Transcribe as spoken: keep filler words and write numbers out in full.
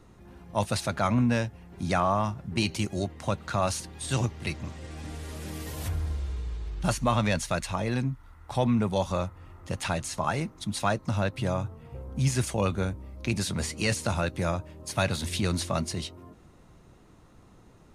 auf das vergangene Jahr B T O-Podcast zurückblicken. Das machen wir in zwei Teilen. Kommende Woche der Teil zwei zum zweiten Halbjahr. Diese Folge geht es um das erste Halbjahr zwanzig vierundzwanzig.